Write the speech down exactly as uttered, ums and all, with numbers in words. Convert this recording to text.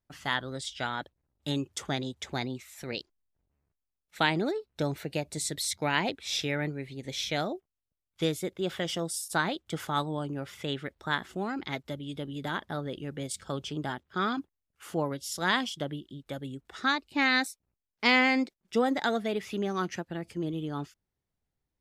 a fabulous job in twenty twenty-three. Finally, don't forget to subscribe, share, and review the show. Visit the official site to follow on your favorite platform at www.elevateyourbizcoaching.com forward slash WEW podcast. And join the Elevated Female Entrepreneur community on